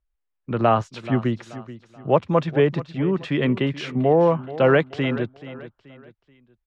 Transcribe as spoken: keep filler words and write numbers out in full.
in the last few weeks. What motivated you to engage more directly in the